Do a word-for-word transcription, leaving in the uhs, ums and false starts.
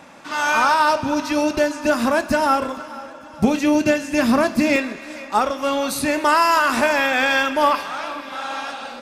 بوجود ازدهرة بوجود ازدهرة الأرض وسماها محمد